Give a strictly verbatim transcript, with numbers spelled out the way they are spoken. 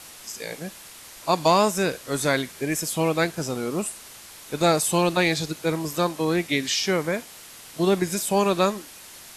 yani. Ama bazı özellikleri ise sonradan kazanıyoruz. Ya da sonradan yaşadıklarımızdan dolayı gelişiyor ve bu da bizi sonradan